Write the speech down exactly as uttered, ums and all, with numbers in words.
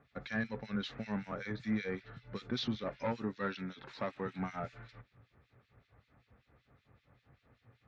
I came up on this forum on X D A, but this was an older version of the Clockwork mod.